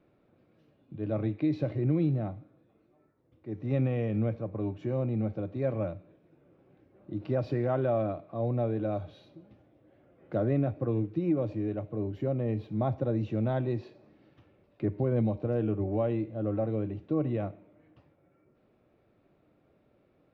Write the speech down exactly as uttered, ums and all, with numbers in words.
de la riqueza genuina que tiene nuestra producción y nuestra tierra, y que hace gala a una de las cadenas productivas y de las producciones más tradicionales que puede mostrar el Uruguay a lo largo de la historia.